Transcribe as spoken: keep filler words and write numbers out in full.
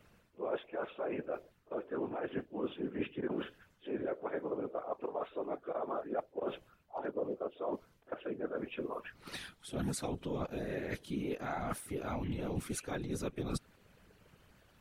Eu acho que a saída, nós temos mais recursos, investirmos, seria com a, a aprovação na Câmara e após a regulamentação da saída da vinte e nove. O senhor ressaltou é, que a, a União fiscaliza apenas